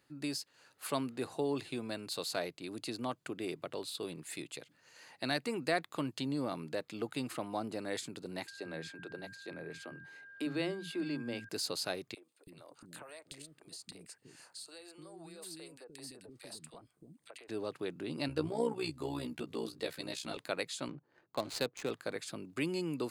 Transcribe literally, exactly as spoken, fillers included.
this from the whole human society, which is not today but also in future. And I think that continuum, that looking from one generation to the next generation to the next generation, eventually make the society, you know, correct its mistakes. So there is no way of saying that this is the best one, but it is what we're doing. And the more we go into those definitional correction, conceptual correction, bringing those